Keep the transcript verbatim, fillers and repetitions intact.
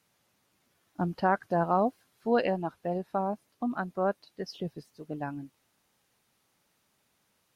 Am Tag darauf fuhr er nach Belfast, um an Bord des Schiffes zu gelangen.